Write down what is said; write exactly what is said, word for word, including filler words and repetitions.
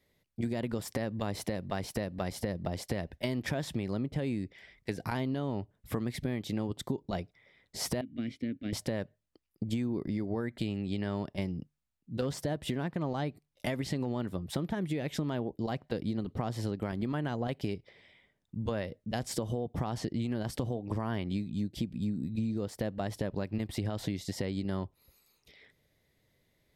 You got to go step by step by step by step by step. And trust me, let me tell you, because I know from experience, you know, with school, like step by step by step, you you're working, you know, and those steps, you're not gonna like every single one of them. Sometimes you actually might like the, you know, the process of the grind. You might not like it, but that's the whole process. You know, that's the whole grind. You you keep you you go step by step, like Nipsey Hussle used to say. You know,